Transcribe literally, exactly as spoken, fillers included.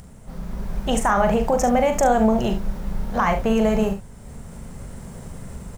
อีกสามอาทิตย์กูจะไม่ได้เจอมึงอีกหลายปีเลยดิ